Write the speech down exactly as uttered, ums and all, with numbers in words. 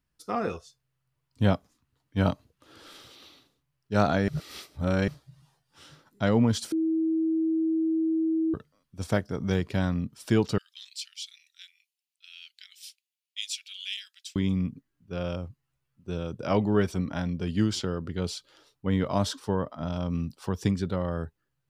Styles. Yeah, yeah, yeah. I, I, I almost f- the fact that they can filter answers and, and uh, kind of insert a layer between the, the the algorithm and the user, because when you ask for um for things that are